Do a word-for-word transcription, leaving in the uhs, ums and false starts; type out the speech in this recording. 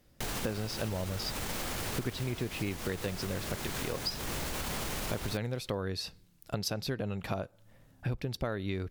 business, and wellness who continue to achieve great things in their respective fields. By presenting their stories, uncensored and uncut, I hope to inspire you